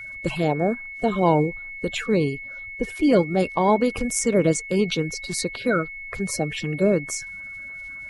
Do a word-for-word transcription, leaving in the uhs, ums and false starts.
The hammer, the hoe, the tree, the field may all be considered as agents to secure consumption goods.